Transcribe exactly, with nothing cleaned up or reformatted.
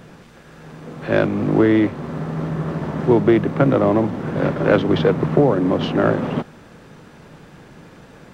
and we will be dependent on them, as we said before, in most scenarios.